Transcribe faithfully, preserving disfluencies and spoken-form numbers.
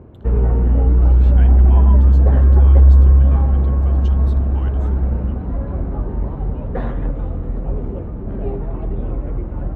Durch ein gemauertes Portal ist die Villa mit dem Wirtschaftsgebäude verbunden.